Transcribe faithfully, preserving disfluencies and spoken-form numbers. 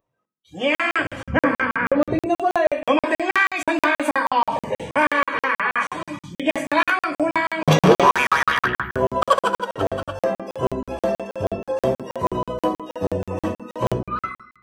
Yeah! Dumating na ba eh? Dumating na isang daan sa ako. Bigas na lang ang kulang.